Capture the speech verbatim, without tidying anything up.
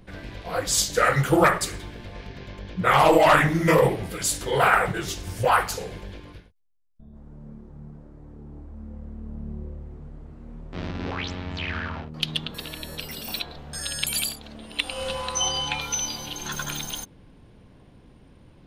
I stand corrected. Now I know this plan is vital.